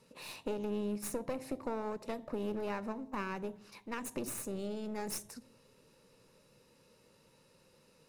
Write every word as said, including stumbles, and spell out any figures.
ele super ficou tranquilo e à vontade nas piscinas,